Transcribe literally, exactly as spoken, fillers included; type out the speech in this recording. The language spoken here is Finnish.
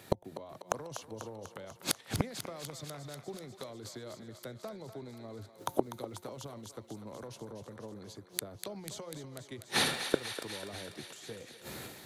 kuvaa Rosvo-Roopea. Miespääosassa nähdään kuninkaallisia, nimittäin tango-kuninkaalista osaamista, kun Rosvo-Roopen roolin esittää Tommi Soidinmäki. Tervetuloa lähetykseen.